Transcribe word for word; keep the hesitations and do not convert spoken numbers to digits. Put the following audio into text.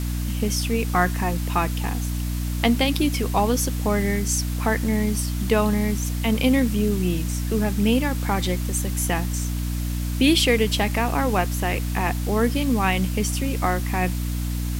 History Archive podcast. And thank you to all the supporters, partners, donors, and interviewees who have made our project a success. Be sure to check out our website at oregon wine history archive